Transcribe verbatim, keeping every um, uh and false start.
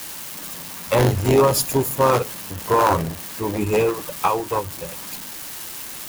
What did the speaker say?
And he was too far gone to be helped out of that.